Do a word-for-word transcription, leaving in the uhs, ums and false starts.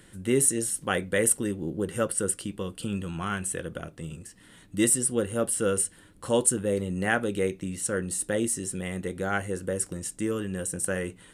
This is like basically what helps us keep a kingdom mindset about things. This is what helps us cultivate and navigate these certain spaces, man, that God has basically instilled in us and say,